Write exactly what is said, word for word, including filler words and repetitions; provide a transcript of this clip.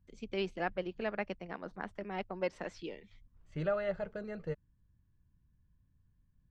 si te viste la película para que tengamos más tema de conversación. Sí, la voy a dejar pendiente.